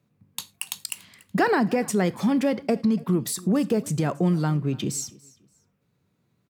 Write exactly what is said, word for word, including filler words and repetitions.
Ghana get like one hundred ethnic groups wey get their own languages.